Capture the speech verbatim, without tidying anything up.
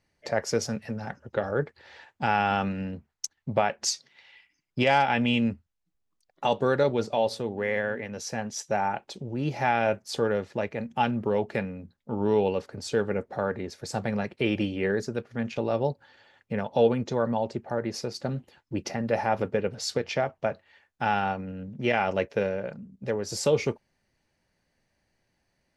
Texas in, in that regard. Um, but yeah, I mean, Alberta was also rare in the sense that we had sort of like an unbroken rule of conservative parties for something like eighty years at the provincial level. You know, owing to our multi-party system, we tend to have a bit of a switch up, but um, yeah, like the there was a social